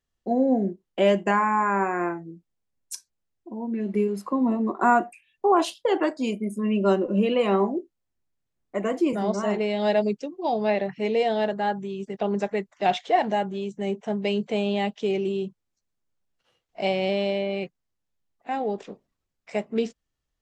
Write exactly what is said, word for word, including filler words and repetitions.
Um é da. Oh, meu Deus, como é o nome? Ah, eu acho que é da Disney, se não me engano. O Rei Leão é da Disney, não Nossa, Rei é? Leão era muito bom, era. Rei Leão era da Disney, pelo menos acredito, eu acho que era da Disney. Também tem aquele. É, é outro. Cat Me,